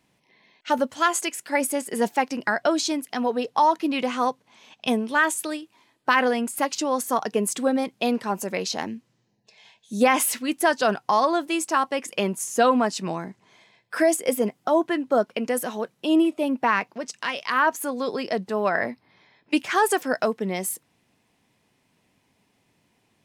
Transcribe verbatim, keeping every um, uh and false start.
how the plastics crisis is affecting our oceans and what we all can do to help, and lastly, battling sexual assault against women in conservation. Yes, we touch on all of these topics and so much more. Chris is an open book and doesn't hold anything back, which I absolutely adore. Because of her openness,